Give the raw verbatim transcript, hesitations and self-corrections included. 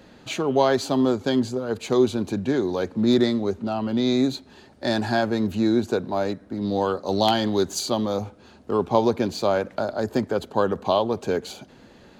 Not sure why some of the things that I've chosen to do, like meeting with nominees and having views that might be more aligned with some of the Republican side, I, I think that's part of politics.